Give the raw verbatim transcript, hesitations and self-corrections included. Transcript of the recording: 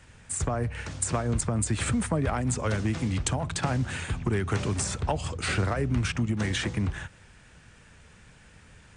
zwei zweiundzwanzig, fünf mal die eins, euer Weg in die Talktime. Oder ihr könnt uns auch schreiben, Studiomail schicken.